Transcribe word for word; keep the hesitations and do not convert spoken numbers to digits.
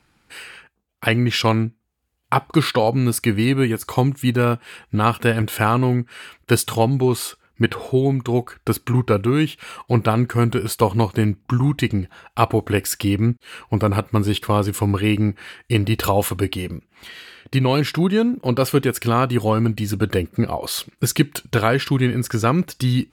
eigentlich schon abgestorbenes Gewebe. Jetzt kommt wieder nach der Entfernung des Thrombus mit hohem Druck das Blut dadurch und dann könnte es doch noch den blutigen Apoplex geben und dann hat man sich quasi vom Regen in die Traufe begeben. Die neuen Studien, und das wird jetzt klar, die räumen diese Bedenken aus. Es gibt drei Studien insgesamt, die